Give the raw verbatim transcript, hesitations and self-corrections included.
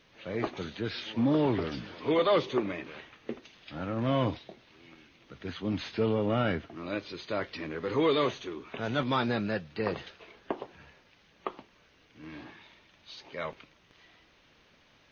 Face was just smoldering. Who are those two men? I don't know. But this one's still alive. Well, that's the stock tender. But who are those two? Uh, never mind them. They're dead. Mm. Scalp.